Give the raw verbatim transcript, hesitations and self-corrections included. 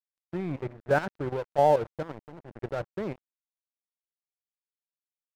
see exactly what Paul is telling Timothy, because I think